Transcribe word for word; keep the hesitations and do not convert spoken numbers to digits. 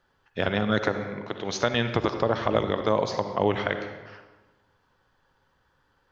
يعني انا كان كنت مستني انت تقترح على الغردقه اصلا اول حاجه.